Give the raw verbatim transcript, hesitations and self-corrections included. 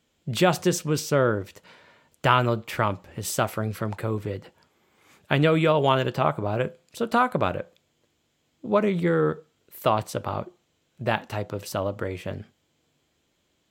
Justice was served. Donald Trump is suffering from COVID. I know y'all wanted to talk about it, so talk about it. What are your thoughts about that type of celebration?